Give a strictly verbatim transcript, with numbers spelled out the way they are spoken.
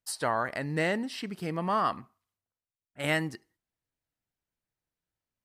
star, and then she became a mom. And